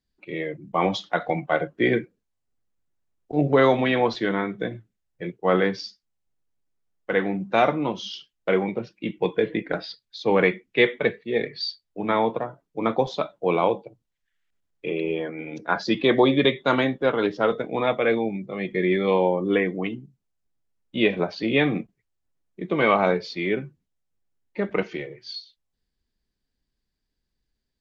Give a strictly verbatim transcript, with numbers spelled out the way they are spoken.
que vamos a compartir un juego muy emocionante, el cual es preguntarnos preguntas hipotéticas sobre qué prefieres, una otra, una cosa o la otra. Eh, así que voy directamente a realizarte una pregunta, mi querido Lewin, y es la siguiente. Y tú me vas a decir, ¿qué prefieres?